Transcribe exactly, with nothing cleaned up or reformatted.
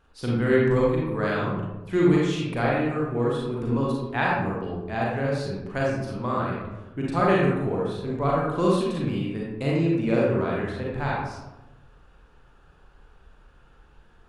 some very broken ground, through which she guided her horse with the most admirable address and presence of mind, retarded her course, and brought her closer to me than any of the other riders had passed.